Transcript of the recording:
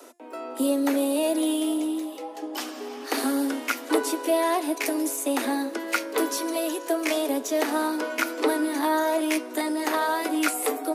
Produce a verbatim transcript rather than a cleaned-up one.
ये मेरी हाँ, मुझे प्यार है तुमसे हाँ, तुझ में ही तो मेरा जहाँ, मनहारी तन्हारी